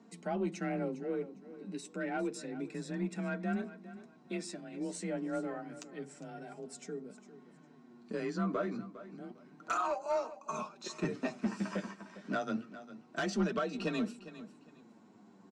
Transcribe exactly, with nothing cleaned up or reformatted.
He's probably trying to avoid the spray, I would say, because anytime I've done it, instantly. We'll see on your other arm if, if uh, that holds true. But yeah, he's not biting. No. Oh, oh, oh, just kidding. Nothing. Nothing. Actually, when they bite, you can't even...